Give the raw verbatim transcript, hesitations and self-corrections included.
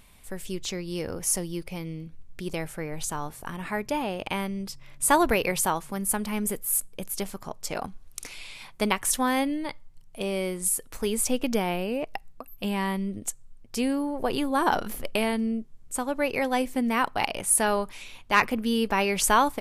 for future you, so you can be there for yourself on a hard day and celebrate yourself when sometimes it's it's difficult to. The next one is please take a day and do what you love and celebrate your life in that way. So that could be by yourself.